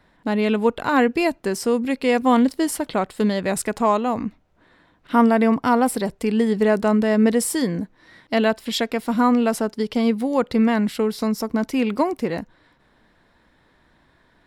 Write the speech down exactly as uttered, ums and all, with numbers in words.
När det gäller vårt arbete så brukar jag vanligtvis ha klart för mig vad jag ska tala om. Handlar det om allas rätt till livräddande medicin eller att försöka förhandla så att vi kan ge vård till människor som saknar tillgång till det?